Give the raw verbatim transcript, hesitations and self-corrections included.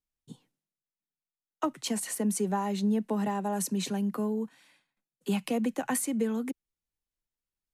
Občas jsem si vážně pohrávala s myšlenkou, jaké by to asi bylo,